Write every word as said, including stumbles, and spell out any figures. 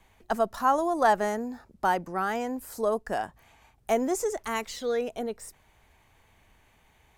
of Apollo eleven by Brian Floca. And this is actually an ex